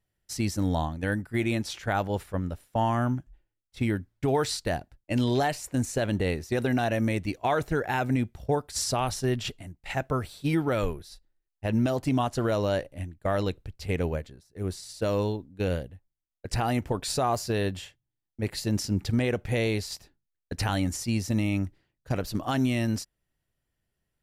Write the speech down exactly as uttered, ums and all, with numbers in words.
season long. Their ingredients travel from the farm to your doorstep in less than seven days. The other night I made the Arthur Avenue pork sausage and pepper heroes. Had melty mozzarella and garlic potato wedges. It was so good. Italian pork sausage, mixed in some tomato paste, Italian seasoning, cut up some onions,